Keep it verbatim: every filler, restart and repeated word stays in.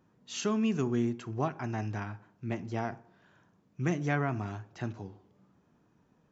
Show me the way to Wat Ananda Metyarama Temple.